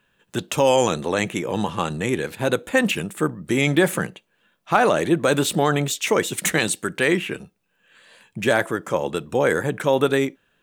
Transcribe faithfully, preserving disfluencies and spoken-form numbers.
The tall and lanky Omaha native had a penchant for being different, highlighted by this morning's choice of transportation. Jack recalled that Boyer had called it a